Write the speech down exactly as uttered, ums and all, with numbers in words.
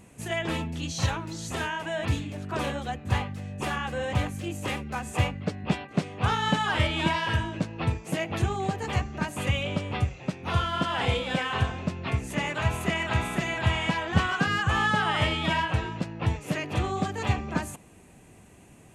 Celui qui change, ça veut dire qu'on le retrait, ça veut dire ce qui s'est passé. Oh, yeah, c'est tout à fait passé. Oh, yeah, c'est vrai, c'est vrai, c'est vrai. Alors, oh, yeah, c'est tout à fait passé.